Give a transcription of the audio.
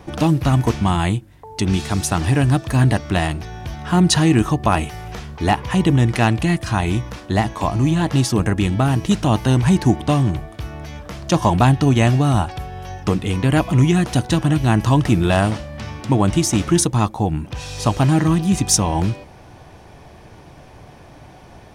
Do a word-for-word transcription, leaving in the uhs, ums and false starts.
ถูกต้องตามกฎหมายจึงมีคำสั่งให้ระงับการดัดแปลงห้ามใช้หรือเข้าไปและให้ดำเนินการแก้ไขและขออนุญาตในส่วนระเบียงบ้านที่ต่อเติมให้ถูกต้องเจ้าของบ้านโต้แย้งว่าตนเองได้รับอนุญาตจากเจ้าพนักงานท้องถิ่นแล้วเมื่อวันที่สี่พฤษภาคมสองพันห้าร้อยยี่สิบสอง